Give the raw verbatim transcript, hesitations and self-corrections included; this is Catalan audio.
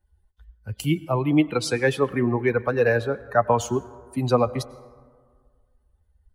Aquí el límit ressegueix el riu Noguera Pallaresa cap al sud fins a la pista